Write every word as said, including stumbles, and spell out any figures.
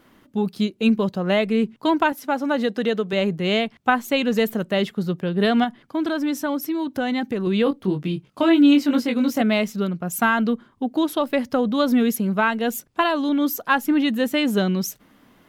P U C em Porto Alegre, com participação da diretoria do B R D E, parceiros estratégicos do programa, com transmissão simultânea pelo YouTube. Com início no segundo semestre do ano passado, o curso ofertou duas mil e cem vagas para alunos acima de dezesseis anos.